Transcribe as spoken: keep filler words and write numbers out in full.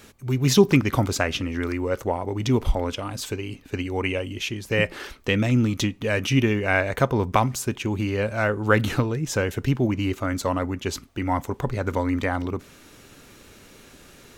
we, we still think the conversation is really worthwhile, but we do apologise for the for the audio issues. They're, they're mainly due, uh, due to uh, a couple of bumps that you'll hear uh, regularly. So for people with earphones on, I would just be mindful to probably have the volume down a little bit.